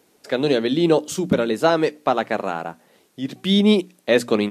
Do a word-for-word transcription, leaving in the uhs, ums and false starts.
Scandoni Avellino supera l'esame, palla Carrara. Irpini escono in